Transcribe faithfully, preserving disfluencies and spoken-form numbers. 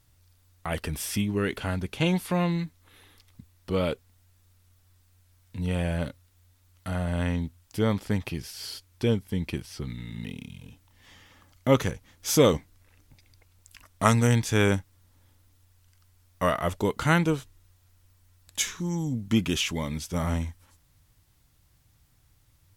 I can see where it kind of came from, but yeah, I don't think it's don't think it's for me. Okay, so I'm going to. All right, I've got kind of two biggish ones that I